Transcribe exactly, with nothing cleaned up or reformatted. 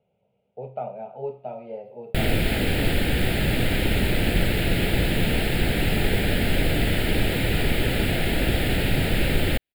Old Town, yeah, Old Town, yes, Old Town.